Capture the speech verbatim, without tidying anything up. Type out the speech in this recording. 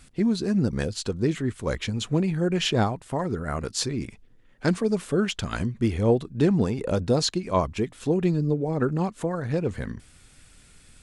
He was in the midst of these reflections when he heard a shout farther out at sea, and for the first time beheld dimly a dusky object floating in the water not far ahead of him.